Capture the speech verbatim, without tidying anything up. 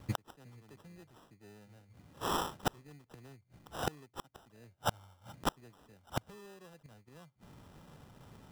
때 챙겨주시고는 지금부터는 홀로 파티를 즐겨주세요. 홀로로 하지 말고요.